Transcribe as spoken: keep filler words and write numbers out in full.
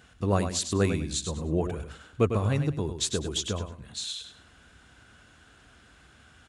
The lights blazed on the water, but behind the boats there was darkness.